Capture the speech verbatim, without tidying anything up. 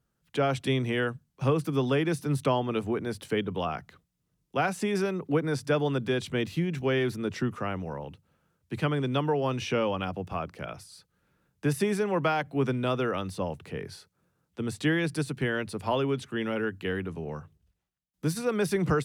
Josh Dean here, host of the latest installment of Witnessed Fade to Black. Last season, Witnessed Devil in the Ditch made huge waves in the true crime world, becoming the number one show on Apple Podcasts. This season, we're back with another unsolved case, the mysterious disappearance of Hollywood screenwriter Gary DeVore. This is a missing person